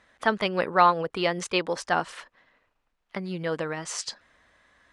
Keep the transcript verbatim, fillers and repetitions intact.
Something went wrong with the unstable stuff, and you know the rest.